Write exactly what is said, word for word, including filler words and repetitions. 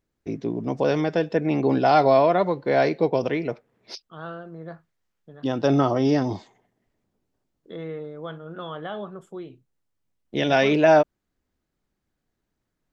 Y tú no puedes meterte en ningún lago ahora porque hay cocodrilos. Ah, mira, mira. Y antes no habían. Eh, bueno, no, a lagos no fui. Y en la Después, isla